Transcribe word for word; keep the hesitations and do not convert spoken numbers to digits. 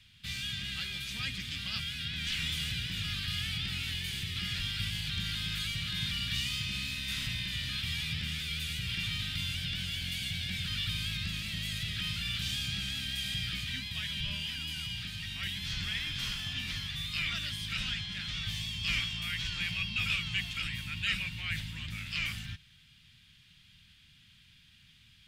I will try to keep up. You fight alone? Are you brave or fool? Let us find out. I claim another victory in the name of my brother.